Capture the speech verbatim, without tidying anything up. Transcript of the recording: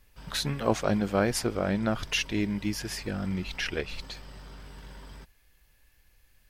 Chancen auf eine weiße Weihnacht stehen dieses Jahr nicht schlecht.